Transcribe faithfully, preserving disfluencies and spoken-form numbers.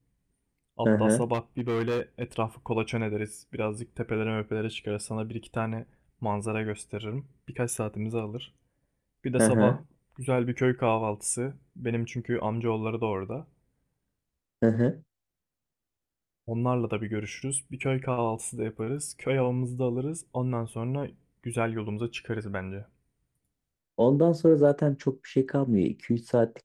Hı Hatta hı. sabah bir böyle etrafı kolaçan ederiz. Birazcık tepelere mepelere çıkarız. Sana bir iki tane manzara gösteririm. Birkaç saatimizi alır. Bir de Hı sabah hı. güzel bir köy kahvaltısı. Benim çünkü amcaoğulları da orada. Hı hı. Onlarla da bir görüşürüz. Bir köy kahvaltısı da yaparız. Köy havamızı da alırız. Ondan sonra güzel yolumuza çıkarız bence. Ondan sonra zaten çok bir şey kalmıyor. iki üç saatlik